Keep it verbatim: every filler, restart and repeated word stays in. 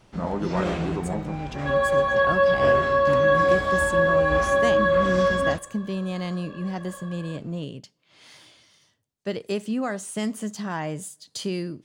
No, you're right. You need something to drink, so you can, okay, you get the single-use thing because that's convenient and you, you have this immediate need. But if you are sensitized to